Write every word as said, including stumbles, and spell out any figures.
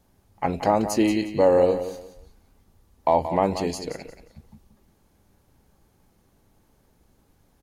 and County Borough of Manchester.